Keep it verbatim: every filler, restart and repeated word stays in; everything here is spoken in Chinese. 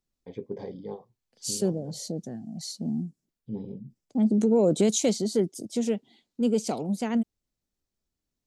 还是不太一样。是的，是的，是。嗯，但是不过我觉得确实是，就是那个小龙虾